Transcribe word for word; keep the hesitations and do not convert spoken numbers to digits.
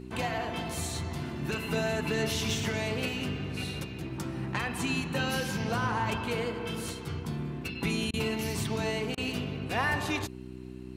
Gets the further she strays, and he doesn't like it being this way, and she